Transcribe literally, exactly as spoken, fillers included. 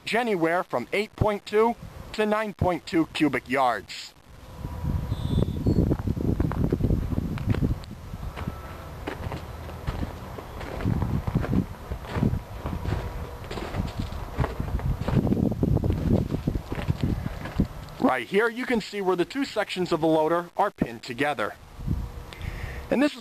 anywhere from eight point two to nine point two cubic yards. Right here you can see where the two sections of the loader are pinned together. And this is